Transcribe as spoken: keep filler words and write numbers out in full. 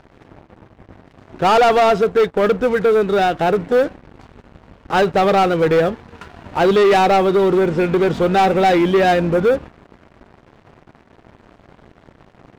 கால அவகாசத்தை கொடுத்து விட்டது என்ற கருத்து அது தவறான விடயம். அதிலே யாராவது ஒருவர் ரெண்டு பேர் சொன்னார்களா இல்லையா என்பது